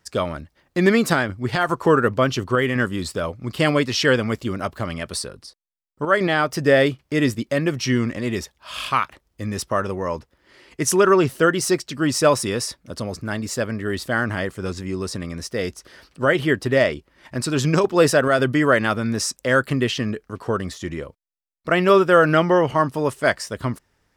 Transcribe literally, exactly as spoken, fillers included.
it's going. In the meantime, we have recorded a bunch of great interviews, though. We can't wait to share them with you in upcoming episodes. But right now, today, it is the end of June, and it is hot in this part of the world. It's literally thirty-six degrees Celsius, that's almost ninety-seven degrees Fahrenheit for those of you listening in the States, right here today. And so there's no place I'd rather be right now than this air-conditioned recording studio. But I know that there are a number of harmful effects that come